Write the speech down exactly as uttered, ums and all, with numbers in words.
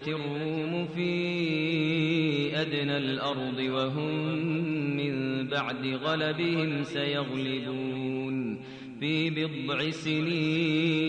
الروم في أدنى الأرض وهم من بعد غلبهم سيغلبون في بضع سنين